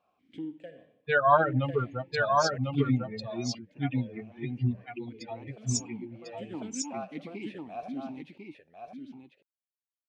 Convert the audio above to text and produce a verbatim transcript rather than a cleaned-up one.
There are a number of reptiles, there are a number of reptiles, including including education, masters in education, masters in education.